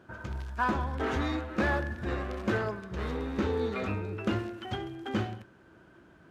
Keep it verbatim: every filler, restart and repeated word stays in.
How treat that big girl mean?